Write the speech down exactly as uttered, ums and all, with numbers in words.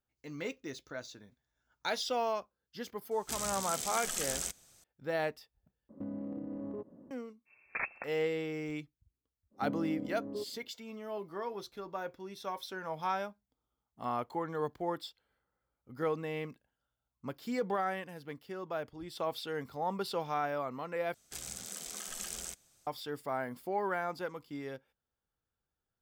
and make this precedent. I saw just before coming on my podcast that a, I believe, yep, sixteen-year-old girl was killed by a police officer in Ohio. Uh, according to reports, a girl named Ma'Khia Bryant has been killed by a police officer in Columbus, Ohio on Monday afternoon. Officer firing four rounds at Ma'Khia.